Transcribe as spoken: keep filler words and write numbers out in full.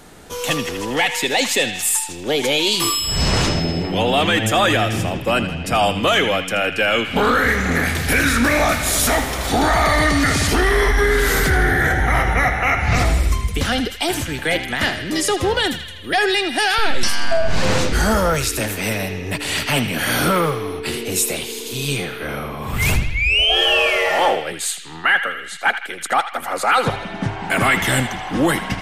Congratulations, sweetie. Well, let me tell you something. Tell me what to do. Bring his blood-soaked crown to me! Behind every great man is a woman, rolling her eyes. Who is the villain, and who is the hero? Holy smackers, that kid's got the fazzazzle. And I can't wait